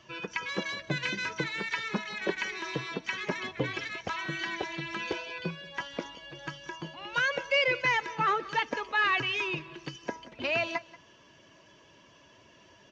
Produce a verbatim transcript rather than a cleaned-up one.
मंदिर में पहुंचत बाड़ी